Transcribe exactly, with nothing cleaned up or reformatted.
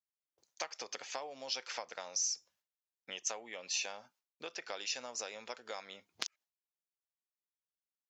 Tak to trwało może kwadrans. Nie całując się, dotykali się nawzajem wargami.